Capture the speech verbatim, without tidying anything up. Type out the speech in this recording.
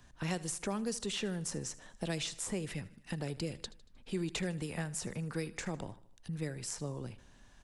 I had the strongest assurances that I should save him, and I did. He returned the answer in great trouble, and very slowly.